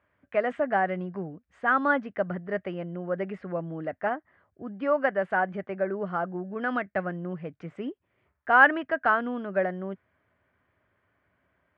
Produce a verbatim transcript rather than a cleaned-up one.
ಕೆಲಸಗಾರನಿಗೂ ಸಾಮಾಜಿಕ ಭದ್ರತೆಯನ್ನು ಒದಗಿಸುವ ಮೂಲಕ ಉದ್ಯೋಗದ ಸಾಧ್ಯತೆಗಳು ಹಾಗೂ ಗುಣಮಟ್ಟವನ್ನು ಹೆಚ್ಚಿಸಿ, ಕಾರ್ಮಿಕ ಕಾನೂನುಗಳನ್ನು